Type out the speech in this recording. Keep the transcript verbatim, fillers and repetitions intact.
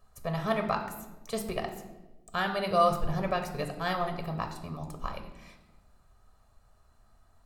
spend a hundred bucks just because. I'm going to go spend a hundred bucks because I want it to come back to me multiplied.